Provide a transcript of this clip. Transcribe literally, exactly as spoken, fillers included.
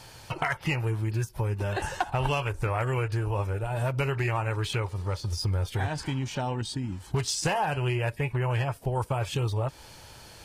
I can't believe we just played that. I love it, though. I really do love it. I, I better be on every show for the rest of the semester. Ask and you shall receive. Which, sadly, I think we only have four or five shows left.